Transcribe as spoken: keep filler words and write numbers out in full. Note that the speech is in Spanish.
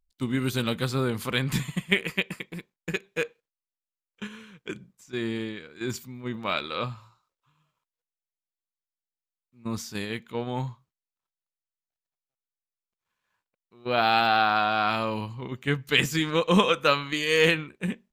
Tú vives en la casa de enfrente. Sí, es muy malo. No sé cómo. Wow, qué pésimo también.